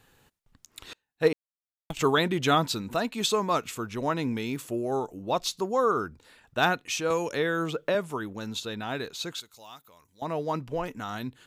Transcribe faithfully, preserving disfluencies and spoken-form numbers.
Hey, Pastor Randy Johnson, thank you so much for joining me for What's the Word? That show airs every Wednesday night at six o'clock on one oh one point nine